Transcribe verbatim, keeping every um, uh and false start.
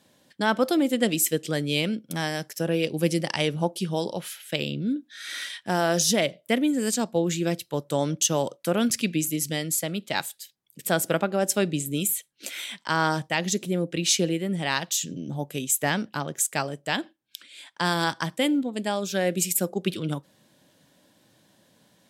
No a potom je teda vysvetlenie, ktoré je uvedené aj v Hockey Hall of Fame, že termín sa začal používať po tom, čo toronský biznismen Sammy Taft chcel spropagovať svoj biznis a takže k nemu prišiel jeden hráč, hokejista, Alex Caleta, a, a ten povedal, že by si chcel kúpiť u ňoho